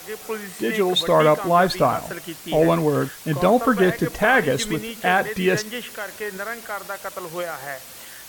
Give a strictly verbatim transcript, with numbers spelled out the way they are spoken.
Digital Startup Lifestyle, all one word. And don't forget to tag us with at D S.